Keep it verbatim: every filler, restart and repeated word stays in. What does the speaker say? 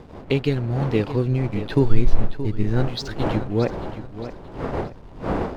également des revenus du tourisme et des industries du bois.